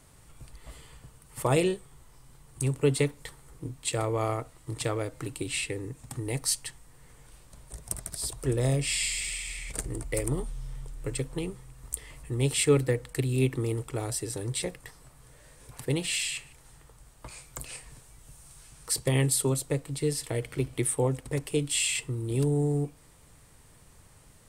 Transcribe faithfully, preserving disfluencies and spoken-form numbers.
File, new project, Java, Java application, next, splash demo, project name, and make sure that create main class is unchecked. Finish. Expand source packages, right click default package, new